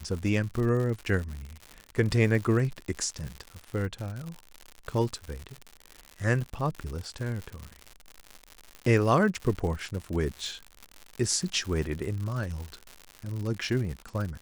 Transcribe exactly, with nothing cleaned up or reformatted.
of the Emperor of Germany contain a great extent of fertile, cultivated, and populous territory, a large proportion of which is situated in mild and luxuriant climates.